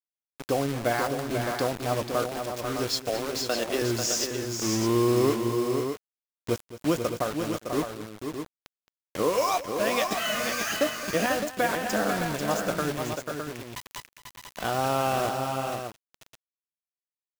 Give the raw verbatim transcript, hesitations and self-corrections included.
going back, we don't have a partner through this forest, and it is, is uh, with, with a partner. With a partner. Oh, dang it! It had its back turned. It must have heard me. Ah. Uh,